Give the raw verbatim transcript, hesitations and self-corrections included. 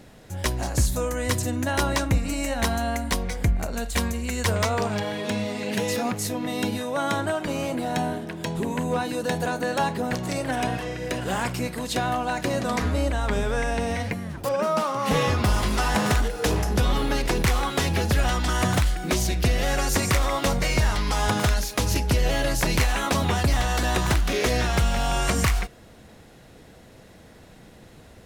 Ask for it and now you're here. I'll let you lead the way. Talk to me, you are no niña. Who are you detrás de la cortina? La que escucha o la que domina, bebé. Oh. Hey mamá, don't make it, don't make a drama. Ni siquiera sé cómo te llamas. Si quieres te llamo mañana. Yeah.